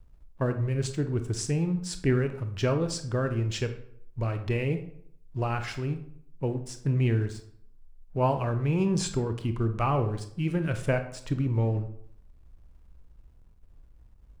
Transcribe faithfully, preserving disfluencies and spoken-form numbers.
are administered with the same spirit of jealous guardianship by Day, Lashley, Oates, and Mears, while our main storekeeper Bowers even affects to bemoan.